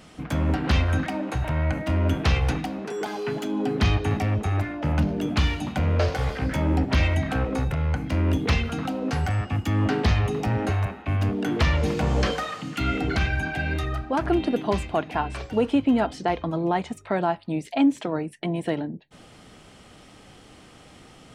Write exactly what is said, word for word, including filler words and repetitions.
Welcome to the Pulse podcast. We're keeping you up to date on the latest pro-life news and stories in New Zealand.